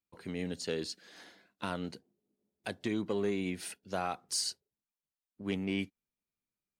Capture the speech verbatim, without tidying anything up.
communities. And I do believe that we need